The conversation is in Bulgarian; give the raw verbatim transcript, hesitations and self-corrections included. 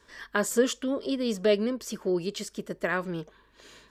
а също и да избегнем психологическите травми.